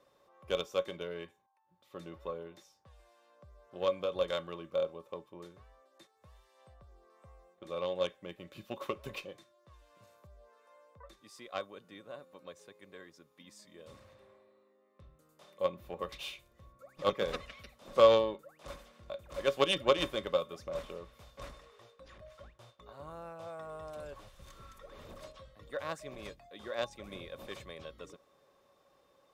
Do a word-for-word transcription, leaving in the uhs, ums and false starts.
get a secondary for new players. One that like I'm really bad with, hopefully. Because I don't like making people quit the game. You see, I would do that, but my secondary is a B C M. Unfortunate. Okay, so I guess what do you what do you think about this matchup? Uh, you're asking me. You're asking me a fish main that doesn't.